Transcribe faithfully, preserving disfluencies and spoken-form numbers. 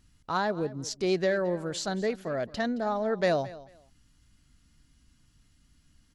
I wouldn't stay there over Sunday for a ten dollar bill.